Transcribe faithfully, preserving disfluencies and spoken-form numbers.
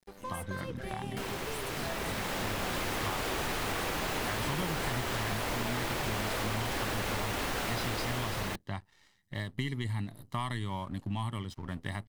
打对啊，对不对？啊，說到esille sellaisen, että pilvihän tarjoaa niin kuin mahdollisuuden tehdä